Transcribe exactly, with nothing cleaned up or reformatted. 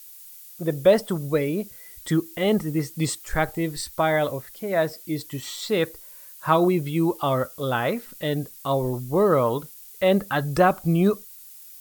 The best way to end this destructive spiral of chaos is to shift how we view our life and our world and adapt new